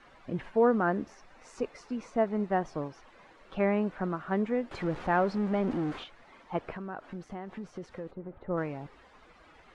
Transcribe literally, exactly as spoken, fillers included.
In four months, sixty-seven vessels, carrying from a hundred to a thousand men each, had come up from San Francisco to Victoria.